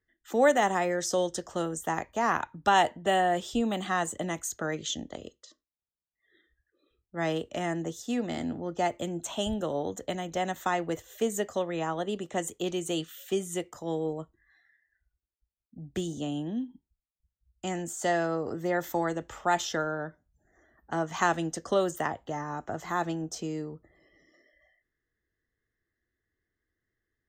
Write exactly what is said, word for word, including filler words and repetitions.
for that higher soul to close that gap. But the human has an expiration date, right? And the human will get entangled and identify with physical reality because it is a physical being. And so therefore the pressure of having to close that gap, of having to